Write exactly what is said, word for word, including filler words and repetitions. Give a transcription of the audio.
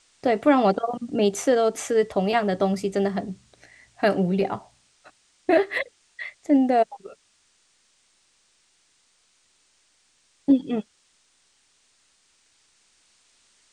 对，不然我都每次都吃同样的东西，真的很很无聊，真的。嗯嗯